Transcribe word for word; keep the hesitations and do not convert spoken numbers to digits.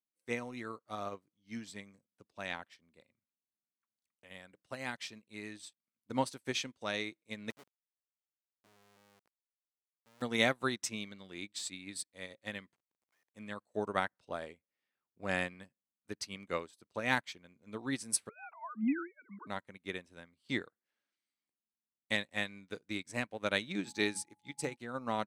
failure of using the play action game. And play action is the most efficient play in the nearly every team in the league sees a, an improvement in their quarterback play when the team goes to play action. And, and the reasons for that are, we're not going to get into them here. And and the, the example that I used is if you take Aaron Rodgers